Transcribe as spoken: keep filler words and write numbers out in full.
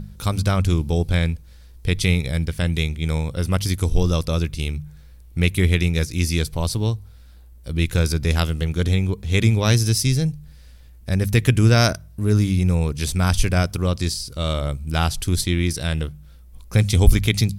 comes down to bullpen, pitching, and defending. You know, as much as you could hold out the other team, make your hitting as easy as possible, because they haven't been good hitting hitting wise this season. And if they could do that, really, you know, just master that throughout this uh, last two series and clinching, hopefully clinching,